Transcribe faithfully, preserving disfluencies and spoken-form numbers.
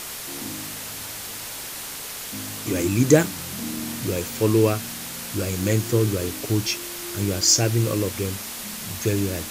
You are a leader, you are a follower, you are a mentor, you are a coach, and you are serving all of them very well.